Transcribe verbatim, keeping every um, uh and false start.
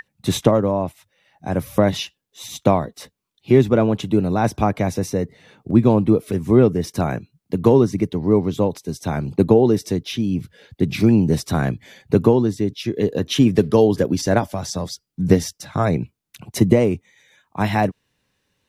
to start off at a fresh start. Here's what I want you to do. In the last podcast, I said, we're going to do it for real this time. The goal is to get the real results this time. The goal is to achieve the dream this time. The goal is to achieve the goals that we set out for ourselves this time. Today, I had